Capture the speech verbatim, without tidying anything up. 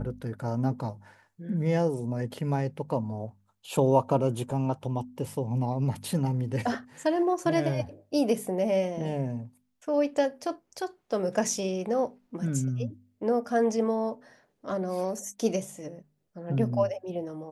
るというか、なんか、うん。宮津の駅前とかも昭和から時間が止まってそうな街並みで、あ、それもそれえでいいですえ、えね。え、そういったちょ、ちょっと昔のう街ん、の感じも、あの、好きです。あの、旅行うん、で見るのも。